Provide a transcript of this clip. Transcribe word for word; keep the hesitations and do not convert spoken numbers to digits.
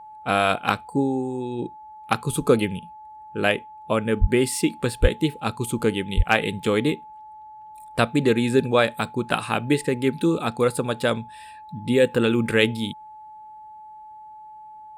uh, aku aku suka game ni. Like on a basic perspective, aku suka game ni. I enjoyed it. Tapi the reason why aku tak habiskan game tu, aku rasa macam dia terlalu draggy.